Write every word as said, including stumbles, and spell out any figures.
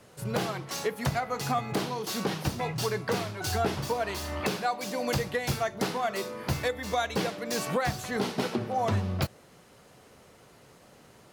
None. If you ever come close, you get smoked with a gun or gun butted. Now we doing the game like we run it. Everybody up in this rap shit who never wanted.